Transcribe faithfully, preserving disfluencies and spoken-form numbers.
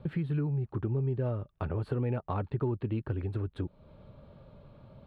ఫీజులు మీ కుటుంబం మీద అనవసరమైన ఆర్థిక ఒత్తిడి కలిగించవచ్చు.